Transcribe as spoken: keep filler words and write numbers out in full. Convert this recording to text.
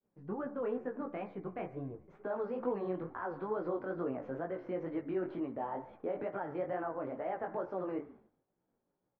Duas doenças no teste do pezinho. Estamos incluindo as duas outras doenças, a deficiência de biotinidase e a hiperplasia adrenal congênita. Essa é a posição do ministro.